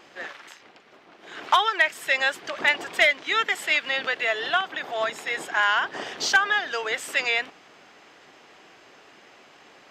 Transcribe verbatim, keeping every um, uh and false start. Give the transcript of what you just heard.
Our next singers to entertain you this evening with their lovely voices are Shamel Lewis singing